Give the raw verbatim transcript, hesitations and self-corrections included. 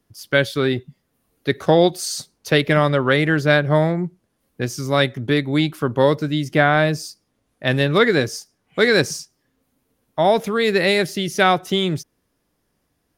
especially the Colts taking on the Raiders at home. This is like a big week for both of these guys. And then look at this. Look at this. All three of the A F C South teams